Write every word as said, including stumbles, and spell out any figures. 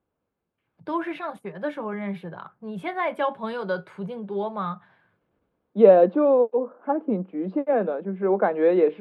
都是上学的时候认识的。你现在交朋友的途径多吗？也就还挺局限的，就是我感觉也是。